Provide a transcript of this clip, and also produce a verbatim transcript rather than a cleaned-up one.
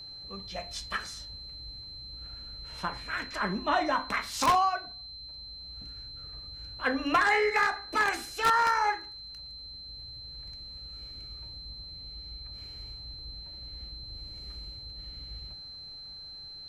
Und jetzt das. Verrat an meiner Person! An meiner Person!